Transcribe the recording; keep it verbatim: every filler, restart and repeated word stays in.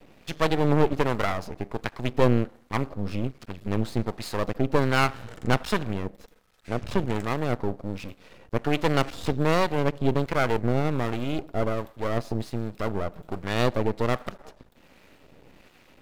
Případně by mohl i ten obrázek, jako takový ten, mám kůži, nemusím popisovat, takový ten na, na předmět, na předmět, máme nějakou kůži. Takový ten na předmět je taky jeden krát jedna, malý, a dělá se myslím takhle, pokud ne, tak je to na prd.